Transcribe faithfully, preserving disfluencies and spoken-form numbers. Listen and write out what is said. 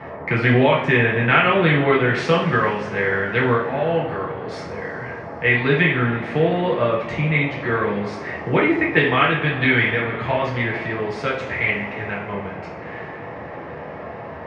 Because we walked in, and not only were there some girls there, there were all girls there. A living room full of teenage girls. What do you think they might have been doing that would cause me to feel such panic in that moment?